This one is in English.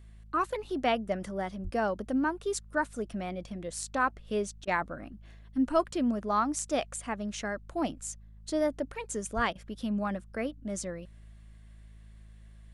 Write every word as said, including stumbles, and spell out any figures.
Often he begged them to let him go, but the monkeys gruffly commanded him to stop his jabbering, and poked him with long sticks having sharp points, so that the prince's life became one of great misery.